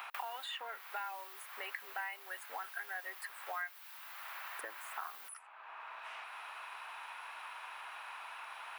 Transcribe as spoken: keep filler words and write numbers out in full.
All short vowels may combine with one another to form diphthongs.